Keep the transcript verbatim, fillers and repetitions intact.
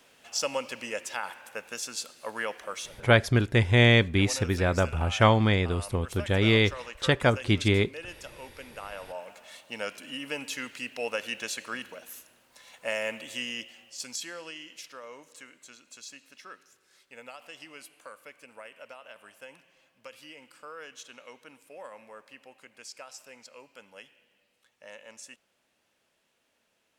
someone to be attacked, that this is a real person. Tracks मिलते हैं बीस से भी ज़्यादा भाषाओं में दोस्तों, तो जाइए चेकआउट कीजिए. You know, even to people that he disagreed with, and he sincerely strove to, to to seek the truth. You know, not that he was perfect and right about everything, but he encouraged an open forum where people could discuss things openly and, and see.